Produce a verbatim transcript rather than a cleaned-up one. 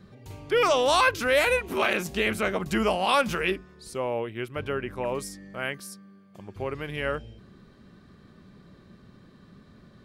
Do the laundry? I didn't play this game so I can do the laundry. So, here's my dirty clothes. Thanks. I'm gonna put them in here.